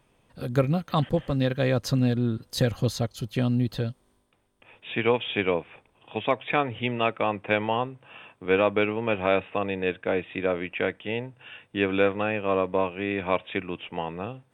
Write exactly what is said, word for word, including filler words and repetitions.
Գրնակ ամփոփը ներկայացնել ձեր խոսակցության նյութը։ Սիրով, սիրով։ Խոսակցության հիմնական թեման վերաբերվում էր Հայաստանի ներկայիս իրավիճակին եւ Լեռնային Ղարաբաղի հարցի լուծմանը։